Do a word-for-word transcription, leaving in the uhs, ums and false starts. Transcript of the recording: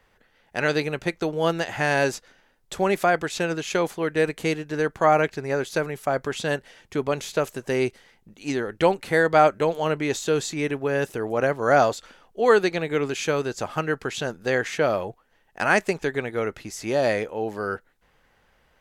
And are they going to pick the one that has twenty-five percent of the show floor dedicated to their product and the other seventy-five percent to a bunch of stuff that they either don't care about, don't want to be associated with, or whatever else? Or are they going to go to the show that's one hundred percent their show? And I think they're going to go to P C A over